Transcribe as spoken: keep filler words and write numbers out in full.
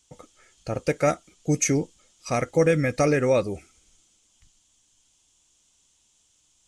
Tarteka, kutsu, hardcore metaleroa du.